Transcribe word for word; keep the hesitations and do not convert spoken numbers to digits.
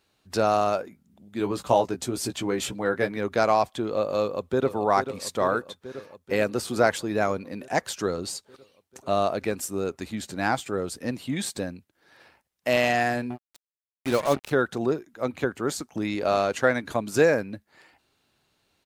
uh, you know, was called into a situation where, again, you know, got off to a, a bit of a rocky start, and this was actually now in, in extras uh, against the, the Houston Astros in Houston, and, you know, uncharacter- uncharacteristically, uh, Treinen comes in